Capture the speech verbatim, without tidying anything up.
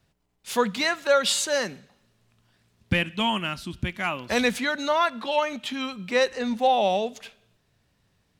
Forgive their sin. Perdona sus pecados. And if you're not going to get involved,